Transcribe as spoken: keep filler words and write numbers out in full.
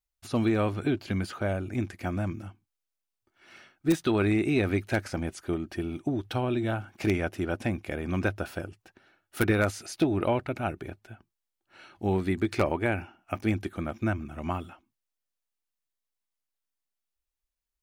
som vi av utrymmesskäl inte kan nämna. Vi står i evig tacksamhetsskuld till otaliga kreativa tänkare inom detta fält för deras storartade arbete, och vi beklagar att vi inte kunnat nämna dem alla.